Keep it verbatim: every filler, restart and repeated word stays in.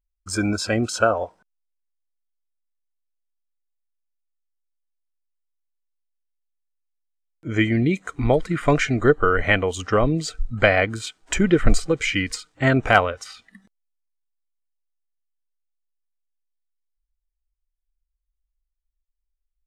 in the same cell. The unique multifunction gripper handles drums, bags, two different slip sheets, and pallets.